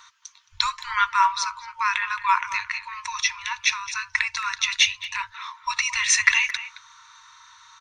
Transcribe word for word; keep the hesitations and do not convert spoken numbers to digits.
Dopo una pausa compare la guardia che con voce minacciosa gridò a Giacinta: «Udite il segreto!»